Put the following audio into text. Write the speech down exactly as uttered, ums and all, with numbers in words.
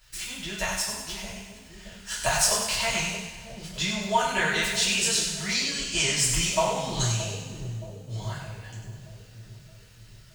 If you do, that's okay. That's okay. Do you wonder if Jesus really is the only